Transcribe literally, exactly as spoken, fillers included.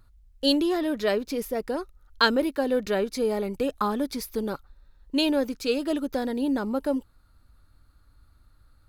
ఇండియాలో డ్రైవ్ చేసాక, అమెరికాలో డ్రైవ్ చేయాలంటే ఆలోచిస్తున్నా. నేను అది చేయగలుగుతానని నమ్మకం